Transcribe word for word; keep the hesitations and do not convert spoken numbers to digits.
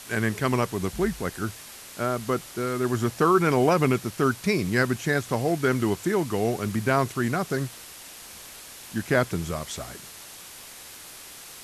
and then coming up with a flea flicker. Uh, but uh, there was a third and eleven at the thirteen. You have a chance to hold them to a field goal and be down three nothing. Your captain's offside.